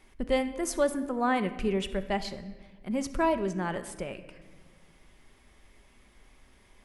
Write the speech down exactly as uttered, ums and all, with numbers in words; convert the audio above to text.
But then this wasn't the line of Peter's profession, and his pride was not at stake.